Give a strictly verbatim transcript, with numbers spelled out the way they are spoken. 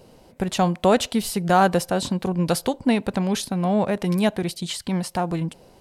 Причем точки всегда достаточно труднодоступные, потому что, ну, это не туристические места, будем